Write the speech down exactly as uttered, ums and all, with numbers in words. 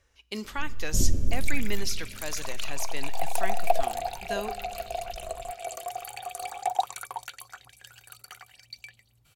In practice, every minister-president has been a francophone, though